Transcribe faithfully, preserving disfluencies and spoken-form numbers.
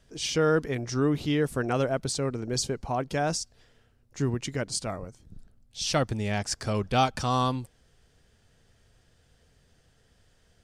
Sherb and Drew here for another episode of the Misfit Podcast. Drew, what you got to start with? sharpen the axe co dot com.